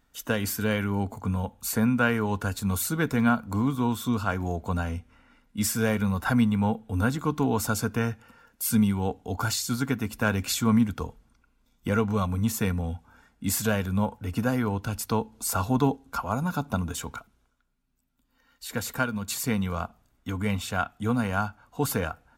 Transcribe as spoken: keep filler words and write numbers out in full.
北イスラエル王国の先代王たちのすべてが偶像崇拝を行い、イスラエルの民にも同じことをさせて罪を犯し続けてきた歴史を見ると、ヤロブアムにせいもイスラエルの歴代王たちとさほど変わらなかったのでしょうか。しかし彼の治世には預言者ヨナやホセア、